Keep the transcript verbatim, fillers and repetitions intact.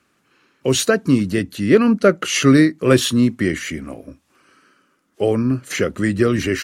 Ostatní děti jenom tak šly lesní pěšinou. On však viděl, že